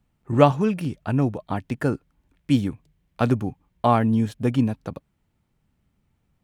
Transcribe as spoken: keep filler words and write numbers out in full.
ꯔꯥꯍꯨꯜꯒꯤ ꯑꯅꯧꯕ ꯑꯥꯔꯇꯤꯀꯜ ꯄꯤꯌꯨ, ꯑꯗꯨꯕꯨ ꯑꯥꯔ ꯅ꯭ꯌꯨꯁꯗꯒꯤ ꯅꯠꯇꯕ